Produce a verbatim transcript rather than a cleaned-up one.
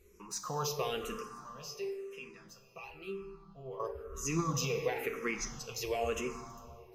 correspond to the floristic kingdoms of botany or zoogeographic regions of zoology.